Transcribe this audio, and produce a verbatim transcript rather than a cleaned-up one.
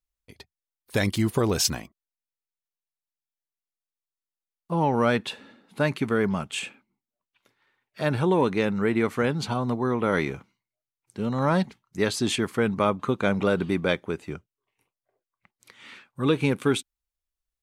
Thank you for listening. All right. Thank you very much. And hello again, radio friends. How in the world are you? Doing all right? Yes, this is your friend Bob Cook. I'm glad to be back with you. We're looking at First